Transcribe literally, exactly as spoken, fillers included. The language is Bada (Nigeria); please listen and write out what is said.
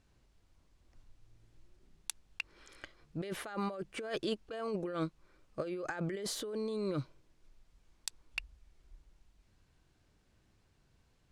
Befam moco i kpem gulong oyo able soni nyo.